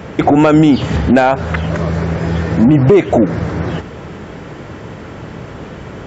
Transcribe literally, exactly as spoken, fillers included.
ekomami na mibeko